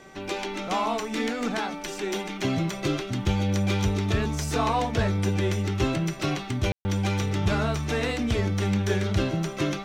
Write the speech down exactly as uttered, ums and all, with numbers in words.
All you have to see, it's all meant to be.